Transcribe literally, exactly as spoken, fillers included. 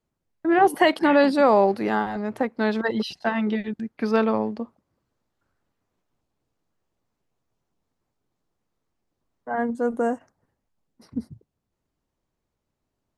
Biraz teknoloji oldu yani. Teknoloji ve işten girdik. Güzel oldu. Bence de.